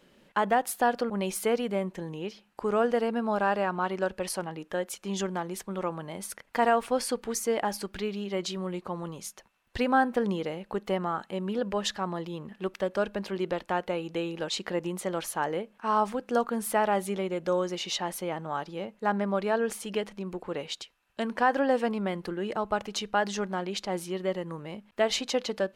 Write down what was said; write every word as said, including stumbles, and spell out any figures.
A dat startul unei serii de întâlniri cu rol de rememorare a marilor personalități din jurnalismul românesc care au fost supuse asupririi regimului comunist. Prima întâlnire, cu tema Emil Boșca-Mălin, luptător pentru libertatea ideilor și credințelor sale, a avut loc în seara zilei de douăzeci și șase ianuarie, la Memorialul Sighet din București. În cadrul evenimentului au participat jurnaliști aziri de renume, dar și cercetători